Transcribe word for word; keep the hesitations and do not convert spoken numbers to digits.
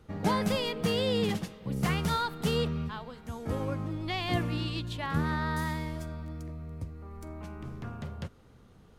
Was it me who sang off key? I was no ordinary child.